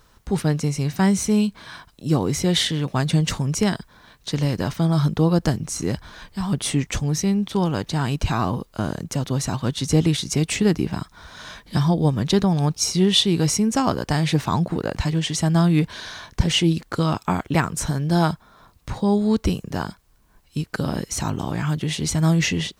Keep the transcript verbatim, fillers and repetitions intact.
部分进行翻新，有一些是完全重建之类的，分了很多个等级，然后去重新做了这样一条呃叫做小河直街历史街区的地方。然后我们这栋楼其实是一个新造的，但是仿古的，它就是相当于它是一个二两层的坡屋顶的一个小楼，然后就是相当于是